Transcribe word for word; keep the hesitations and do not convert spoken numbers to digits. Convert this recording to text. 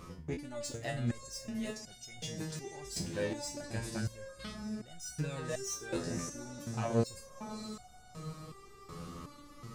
We can also animate this vignette by changing the two offset values like I've done here. Lens blur, lens blur, and zoom out of